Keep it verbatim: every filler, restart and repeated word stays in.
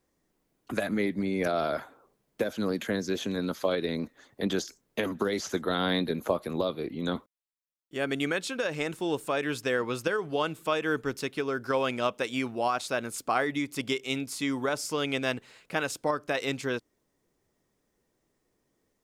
that made me uh, definitely transition into fighting and just embrace the grind and fucking love it, you know? Yeah, I mean, you mentioned a handful of fighters there. Was there one fighter in particular growing up that you watched that inspired you to get into wrestling and then kind of sparked that interest?